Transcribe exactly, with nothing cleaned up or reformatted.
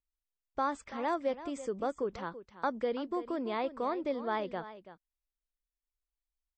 पास खड़ा व्यक्ति सुबह उठा, अब गरीबों को न्याय कौन दिलवाएगा।